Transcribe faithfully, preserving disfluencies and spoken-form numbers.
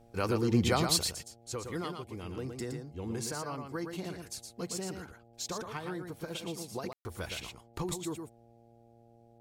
at other leading job sites. So if you're not looking on LinkedIn, you'll miss out on great candidates like Sandra. Start hiring professionals like professional. Post your